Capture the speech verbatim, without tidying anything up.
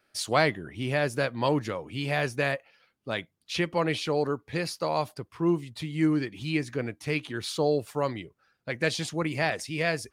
swagger. He has that mojo. He has that like chip on his shoulder, pissed off to prove to you that he is going to take your soul from you. Like, that's just what he has. He has